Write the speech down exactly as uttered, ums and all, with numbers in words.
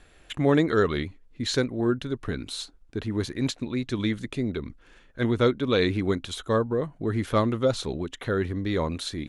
Next morning early he sent word to the prince that he was instantly to leave the kingdom, and without delay he went to Scarborough, where he found a vessel which carried him beyond sea.